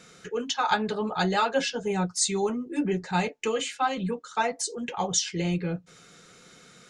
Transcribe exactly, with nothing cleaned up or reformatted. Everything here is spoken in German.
Unter anderem allergische Reaktionen, Übelkeit, Durchfall, Juckreiz und Ausschläge.